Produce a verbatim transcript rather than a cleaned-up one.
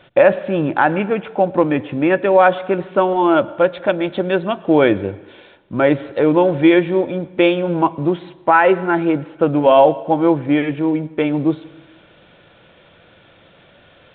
É assim, a nível de comprometimento, eu acho que eles são uh, praticamente a mesma coisa, mas eu não vejo empenho dos pais na rede estadual como eu vejo o empenho dos